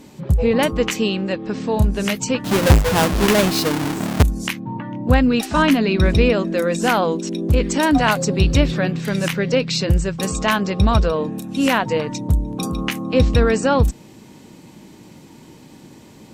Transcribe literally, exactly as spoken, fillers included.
who led the team that performed the meticulous calculations. When we finally revealed the result, it turned out to be different from the predictions of the standard model, he added. If the result